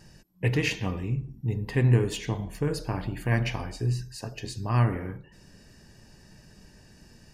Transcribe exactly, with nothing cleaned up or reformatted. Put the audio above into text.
Additionally, Nintendo's strong first-party franchises such as Mario